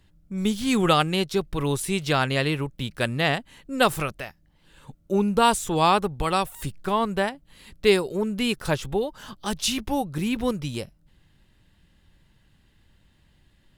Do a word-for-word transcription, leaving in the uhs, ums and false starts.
मिगी उड़ानें च परोसी जाने आह्‌ली रुट्टी कन्नै नफरत ऐ। उं'दा सोआद बड़ा फिक्का होंदा ऐ ते उं'दी खशबो अजीबो-गरीब होंदी ऐ।